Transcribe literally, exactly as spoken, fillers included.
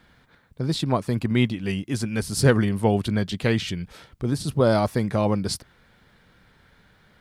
Now, this you might think immediately isn't necessarily involved in education, but this is where I think our understanding